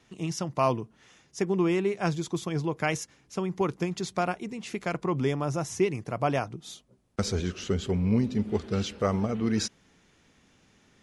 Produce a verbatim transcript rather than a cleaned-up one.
em São Paulo. Segundo ele, as discussões locais são importantes para identificar problemas a serem trabalhados. Essas discussões são muito importantes para amadurecer